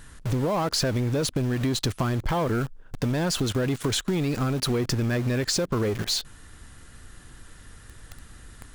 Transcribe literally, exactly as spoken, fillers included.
The rocks having thus been reduced to fine powder, the mass was ready for screening on its way to the magnetic separators.